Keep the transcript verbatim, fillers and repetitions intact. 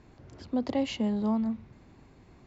смотрящая зона